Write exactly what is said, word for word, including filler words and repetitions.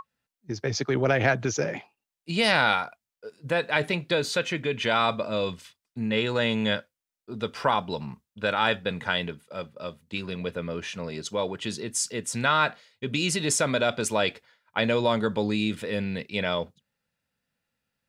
is basically what I had to say. Yeah, that I think does such a good job of nailing the problem that I've been kind of, of of dealing with emotionally as well, which is it's it's not, it'd be easy to sum it up as like, I no longer believe in, you know,